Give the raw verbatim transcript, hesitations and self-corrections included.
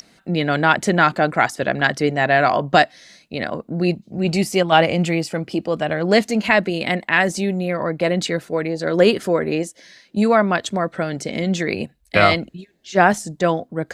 you know, not to knock on CrossFit. I'm not doing that at all. But, you know, we, we do see a lot of injuries from people that are lifting heavy. And as you near or get into your forties or late forties, you are much more prone to injury. Yeah. And you just don't recover.